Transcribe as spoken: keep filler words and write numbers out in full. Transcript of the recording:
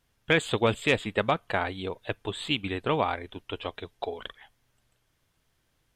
Presso qualsiasi tabaccaio è possibile trovare tutto ciò che occorre.